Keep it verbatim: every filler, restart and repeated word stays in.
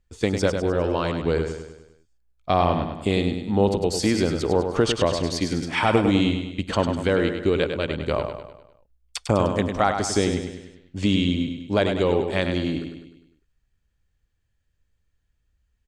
things that we're aligned with um, in multiple seasons or crisscrossing seasons, how do we become very good at letting go um, and practicing the letting go and the